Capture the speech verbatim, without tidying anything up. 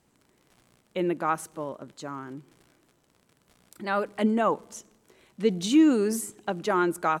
in the Gospel of John. Now, a note. The Jews of John's Gospel